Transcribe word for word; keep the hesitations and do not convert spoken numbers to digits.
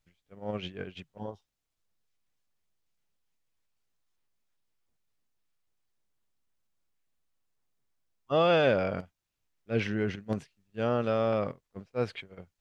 Justement, j'y j'y pense. Ah ouais, euh, là, je, lui je lui demande ce qui vient, là, comme ça, parce que